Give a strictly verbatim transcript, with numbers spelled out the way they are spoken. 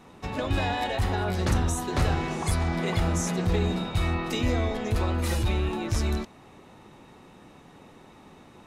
No matter how they toss the dice, it has to be the only one for me.